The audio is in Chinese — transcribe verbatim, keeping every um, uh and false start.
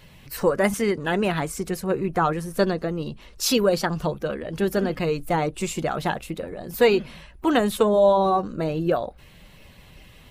错，但是难免还是就是会遇到就是真的跟你气味相投的人，就真的可以再继续聊下去的人，所以不能说没有。